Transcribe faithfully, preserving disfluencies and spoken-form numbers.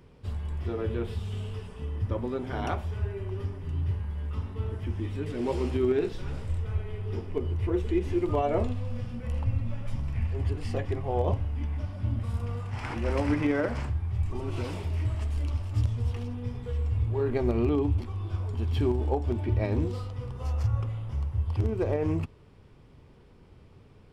that I just doubled in half, two pieces. And what we'll do is we'll put the first piece through the bottom into the second hole, and then over here we're going to loop the two open ends through the end